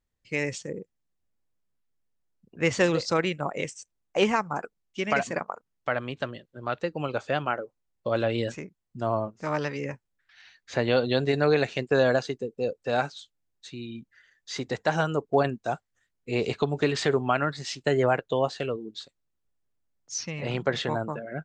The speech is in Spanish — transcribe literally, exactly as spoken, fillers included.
Que de ese, de ese De- dulzor y no, es, es amargo, tiene que para, ser amargo, para mí también. El mate como el café amargo, toda la vida. sí, No, o toda la vida. sea, yo, yo entiendo que la gente de verdad, si te, te- te das, si, si te estás dando cuenta, eh, es como que el ser humano necesita llevar todo hacia lo dulce. Sí, Es un impresionante, poco. ¿verdad?